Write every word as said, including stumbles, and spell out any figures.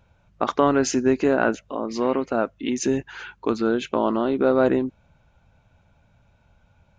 وقت آن رسیده که از آزار و تبعیض گزارش به آنهایی ببریم